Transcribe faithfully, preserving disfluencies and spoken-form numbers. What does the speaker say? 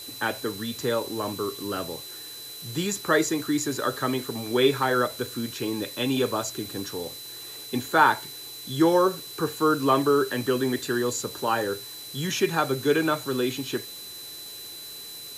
at the retail lumber level. These price increases are coming from way higher up the food chain than any of us can control. In fact, your preferred lumber and building materials supplier, you should have a good enough relationship